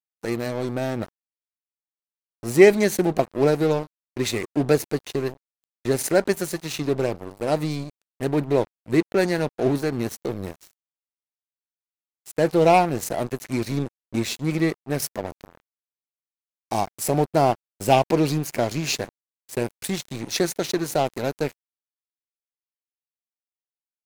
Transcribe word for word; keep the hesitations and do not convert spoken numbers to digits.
stejného jména. Zjevně se mu pak ulevilo, když jej ubezpečili, že slepice se těší dobrému zdraví, neboť bylo vypleněno pouze město měst. Z této rány se antický Řím již nikdy nevzpamatoval. A samotná západořímská říše se v příštích šedesáti šesti letech